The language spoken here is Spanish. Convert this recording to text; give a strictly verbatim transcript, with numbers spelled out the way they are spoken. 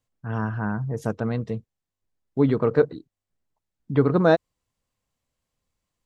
Ajá, exactamente. Uy, yo creo que, yo creo que me,